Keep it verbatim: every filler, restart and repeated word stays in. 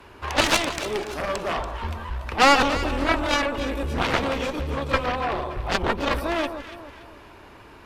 어, 잘한다. 아, 이것도 이런 말을 이렇게 잘하는 얘도 들었잖아. 아, 못 들었어?